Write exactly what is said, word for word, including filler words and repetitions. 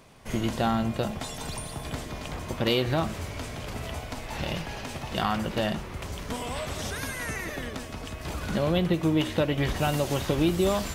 più di tanto. Ho preso. Ok, andiamo te. Nel momento in cui vi sto registrando questo video